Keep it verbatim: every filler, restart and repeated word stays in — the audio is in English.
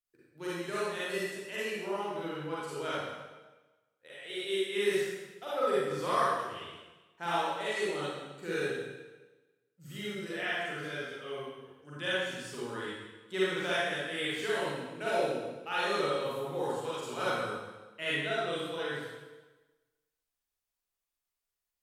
when you don't admit to any wrongdoing whatsoever. It, it is utterly bizarre to me how anyone could view the actors as a redemption story, given the fact that they have shown no iota of remorse whatsoever, and none of those players